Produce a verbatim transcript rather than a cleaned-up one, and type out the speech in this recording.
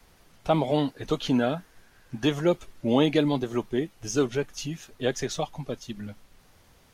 Tamron et Tokina développent ou ont également développé des objectifs et accessoires compatibles.